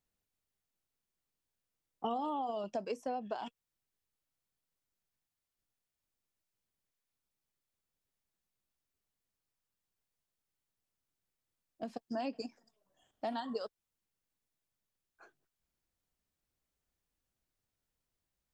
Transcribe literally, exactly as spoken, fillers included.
اه، طب ايه السبب بقى؟ فهماكي. انا عندي قط.